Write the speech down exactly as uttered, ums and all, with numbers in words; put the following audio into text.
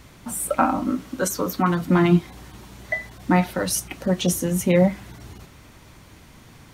Um, this was one of my my first purchases here.